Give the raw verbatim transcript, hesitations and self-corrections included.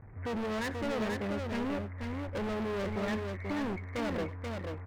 Estudió arte durante dos años en la Universidad Saint Terre.